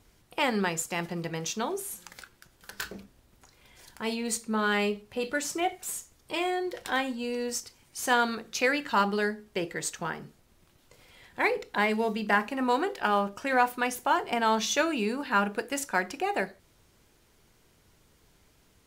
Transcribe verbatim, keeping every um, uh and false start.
and my Stampin' Dimensionals. I used my paper snips and I used some Cherry Cobbler Baker's Twine. All right, I will be back in a moment. I'll clear off my spot and I'll show you how to put this card together.